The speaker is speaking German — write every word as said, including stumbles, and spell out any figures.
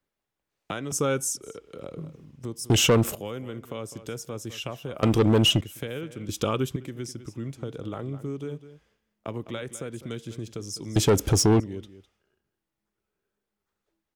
Einerseits äh, würde es mich schon freuen, wenn quasi das, was ich schaffe, anderen Menschen gefällt und ich dadurch eine gewisse Berühmtheit erlangen würde. Aber gleichzeitig möchte ich nicht, dass es um mich als Person geht.